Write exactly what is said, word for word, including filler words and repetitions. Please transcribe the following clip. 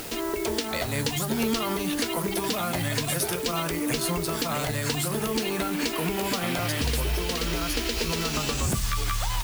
A ella le gusta mi mami con tu body. Este party es un safari. Todos miran cómo bailas, por tu andas. No, no, no, no, no.